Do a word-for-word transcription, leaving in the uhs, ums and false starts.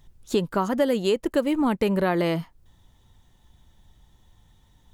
என் காதலை ஏத்துக்கவே மாட்டேங்கிறாளே.